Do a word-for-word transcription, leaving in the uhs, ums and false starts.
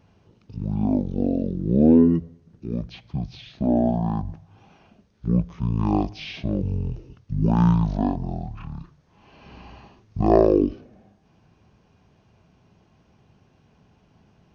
We have a row. Let's get started looking at some wave energy. Now,